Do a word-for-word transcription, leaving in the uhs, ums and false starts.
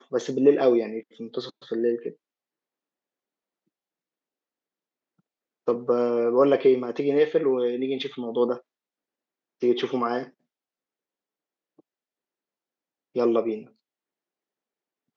بس بالليل قوي يعني في منتصف الليل كده. طب بقول لك ايه، ما تيجي نقفل ونيجي نشوف الموضوع ده، تيجي تشوفه معايا؟ يلا بينا.